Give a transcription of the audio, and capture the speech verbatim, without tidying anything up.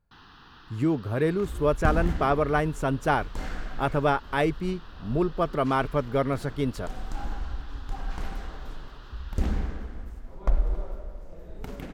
यो घरेलु स्वचालन पावरलाइन सञ्चार अथवा आइपी मूलपत्र मार्फत गर्न सकिन्छ।